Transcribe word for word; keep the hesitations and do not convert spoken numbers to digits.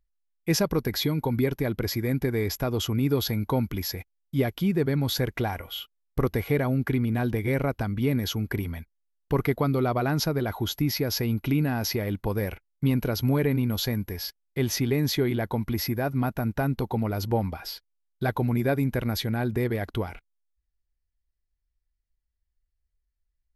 Esa protección convierte al presidente de Estados Unidos en cómplice, y aquí debemos ser claros. Proteger a un criminal de guerra también es un crimen. Porque cuando la balanza de la justicia se inclina hacia el poder, mientras mueren inocentes, el silencio y la complicidad matan tanto como las bombas. La comunidad internacional debe actuar.